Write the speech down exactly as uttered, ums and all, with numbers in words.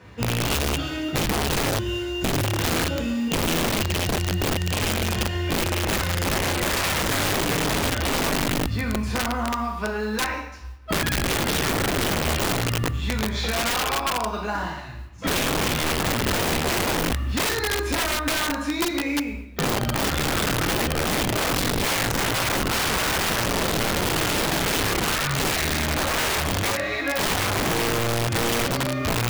You can turn off a light. You can shut all the blinds. You can turn down the T V. Baby,